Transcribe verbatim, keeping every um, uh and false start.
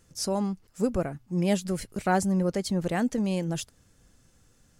лицом выбора между разными вот этими вариантами, на что